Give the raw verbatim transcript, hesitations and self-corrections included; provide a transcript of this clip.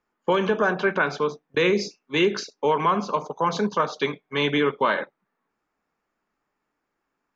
For interplanetary transfers, days, weeks, or months of constant thrusting may be required.